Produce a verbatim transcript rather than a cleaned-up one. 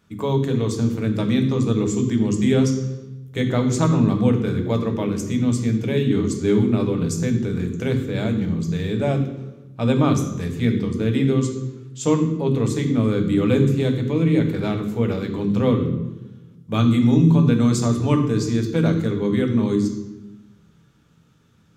indicó que los enfrentamientos de los últimos días, que causaron la muerte de cuatro palestinos y entre ellos de un adolescente de trece años de edad, además de cientos de heridos, son otro signo de violencia que podría quedar fuera de control. Ban Ki-moon condenó esas muertes y espera que el gobierno